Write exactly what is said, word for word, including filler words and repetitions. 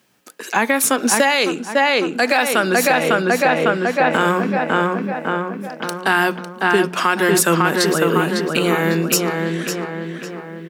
I got something to say. Say. I got something to say. I got something to say. I got something to say. Um, um, um, I've been pondering so much lately, and